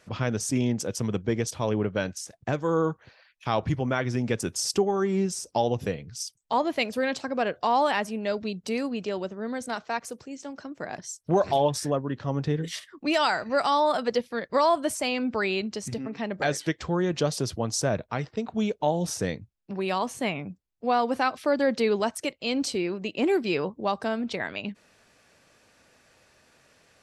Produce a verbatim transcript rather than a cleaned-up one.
behind the scenes at some of the biggest Hollywood events ever, how People Magazine gets its stories, all the things. All the things. We're going to talk about it all. As you know, we do. We deal with rumors, not facts. So please don't come for us. We're all celebrity commentators. We are. We're all of a different, we're all of the same breed, just different mm-hmm. kind of bird. As Victoria Justice once said, I think we all sing. We all sing. Well, without further ado, let's get into the interview. Welcome, Jeremy.